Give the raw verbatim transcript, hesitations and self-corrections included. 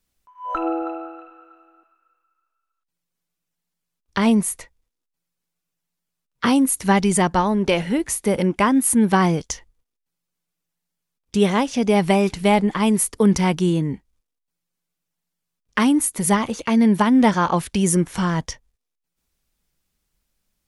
Einst. Einst war dieser Baum der höchste im ganzen Wald. Die Reiche der Welt werden einst untergehen. Einst sah ich einen Wanderer auf diesem Pfad.